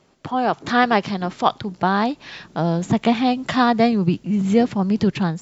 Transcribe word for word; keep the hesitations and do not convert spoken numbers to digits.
point of time I can afford to buy a second hand car then it will be easier for me to transfer